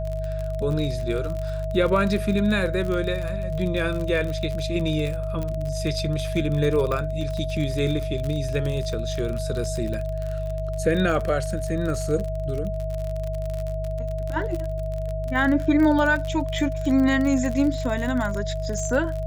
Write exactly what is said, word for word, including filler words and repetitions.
Onu izliyorum. Yabancı filmlerde böyle dünyanın gelmiş geçmiş en iyi seçilmiş filmleri olan ilk iki yüz elli filmi izlemeye çalışıyorum sırasıyla. Sen ne yaparsın? Senin nasıl durum? Ben yani film olarak çok Türk filmlerini izlediğim söylenemez açıkçası.